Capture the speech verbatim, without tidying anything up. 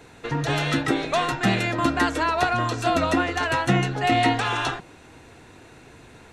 Con mi ritmo tan sabroso lo baila la gente.